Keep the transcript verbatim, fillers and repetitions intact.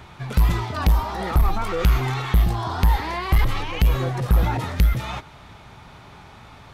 Cái nhỏ mà phát được.